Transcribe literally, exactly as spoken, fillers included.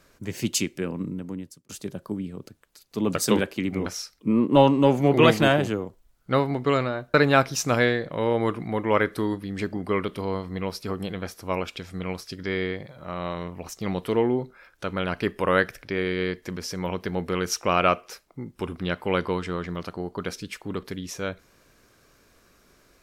Wi-Fi čip, jo, nebo něco prostě takového. Tak tohle by tak se to mi taky líbilo. No, no v mobilech ne, že jo? No v mobile ne. Tady nějaký snahy o mod- modularitu. Vím, že Google do toho v minulosti hodně investoval, ještě v minulosti, kdy uh, vlastnil Motorola, tak měl nějaký projekt, kdy ty by si mohl ty mobily skládat podobně jako Lego, že, jo? Že měl takovou jako destičku, do který se